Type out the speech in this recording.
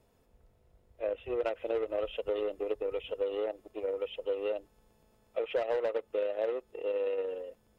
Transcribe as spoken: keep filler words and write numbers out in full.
sida wanaagsan ay noola shaqeeyeen dowladda ula shaqeeyeen guddiga ula shaqeeyeen hawsha hawl adag bay ahayd